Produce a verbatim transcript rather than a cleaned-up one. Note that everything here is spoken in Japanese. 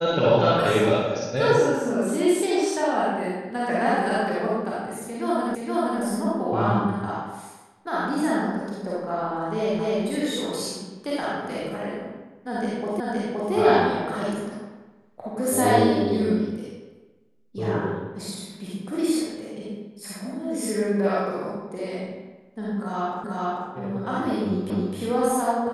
だって分かんない映画なんですね。そうそうそう、シーシー したわって、なんかなるなって思ったんですけど、なんかその子は、なんうん。か、まあ、ビザの時とかで、で、住所を知ってたので、彼の。なんで、お、なんで、お手はい。紙を書いてたの。国際郵便で。おー。いや、うん。私びっくりしちゃって、え、そこまでするんだと思って、なんか、が、うん、ある意味ピュアさを